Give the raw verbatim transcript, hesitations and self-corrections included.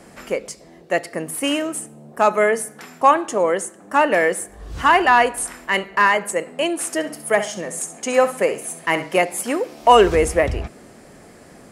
kit that conceals, covers, contours, colors, highlights and adds an instant freshness to your face and gets you always ready.